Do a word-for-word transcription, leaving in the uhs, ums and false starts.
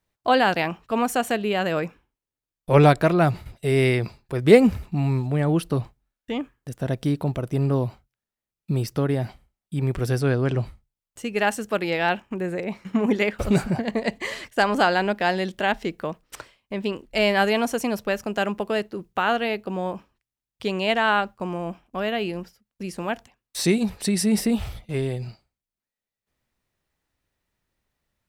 Hola Adrián, ¿cómo estás el día de hoy? Hola Carla, eh, pues bien, muy a gusto ¿Sí? de estar aquí compartiendo mi historia y mi proceso de duelo. Sí, gracias por llegar desde muy lejos. Estamos hablando acá del tráfico. En fin, eh, Adrián, no sé si nos puedes contar un poco de tu padre, como quién era, cómo era y, y su muerte. Sí, sí, sí, sí. Eh,